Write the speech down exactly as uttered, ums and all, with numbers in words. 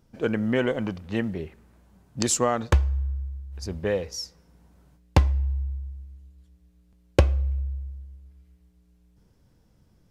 On the melody and the djembe. This one is a bass.